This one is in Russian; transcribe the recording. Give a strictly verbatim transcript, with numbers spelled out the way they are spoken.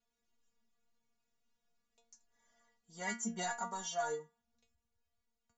Я тебя обожаю